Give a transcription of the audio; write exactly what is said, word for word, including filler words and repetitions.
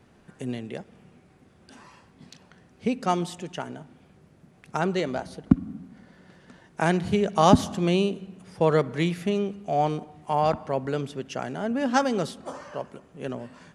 in India. He comes to China. I'm the ambassador. And he asked me for a briefing on our problems with China. And we're having a problem, you know.